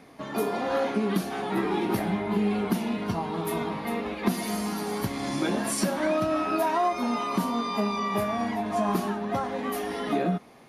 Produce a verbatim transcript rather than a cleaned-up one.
ยังดีไม่พอเมื่อเธอแล้วก็ควรต้องเดินจากไป